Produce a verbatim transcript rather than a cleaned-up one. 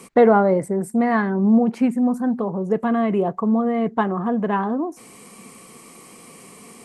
pero a veces me dan muchísimos antojos de panadería como de pan hojaldrados.